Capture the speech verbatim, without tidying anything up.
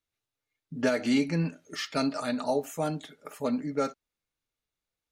Dagegen stand ein Aufwand von über